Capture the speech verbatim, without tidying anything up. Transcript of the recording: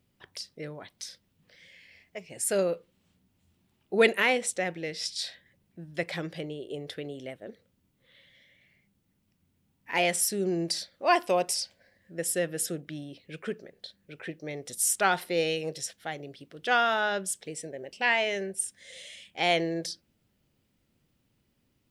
What? Yeah, what? Okay, so when I established the company in twenty eleven, I assumed, or I thought the service would be recruitment. Recruitment, it's staffing, just finding people jobs, placing them at clients. And